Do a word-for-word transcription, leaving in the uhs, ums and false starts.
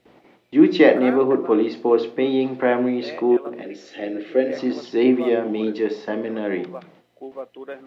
Juchat Neighborhood Police Post, Peiying Primary School, and Saint Francis Xavier Major Seminary.